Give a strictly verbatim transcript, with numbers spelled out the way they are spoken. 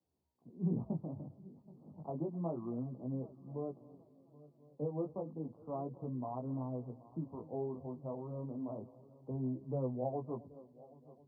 I get in my room and it looks it looks like they tried to modernize a super old hotel room and like they the walls were